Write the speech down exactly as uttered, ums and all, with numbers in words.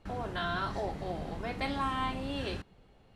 โอ้นะโอ้โอ้ไม่เป็นไร